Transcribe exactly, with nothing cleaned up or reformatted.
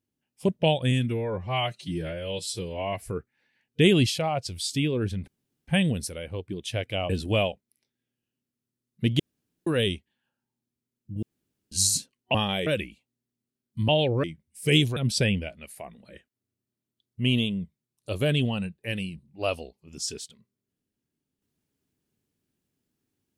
football and or hockey. I also offer daily shots of Steelers and Penguins that I hope you'll check out as well. Miguel Ray was already Mulray favorite. I'm saying that in a fun way, meaning of anyone at any level of the system.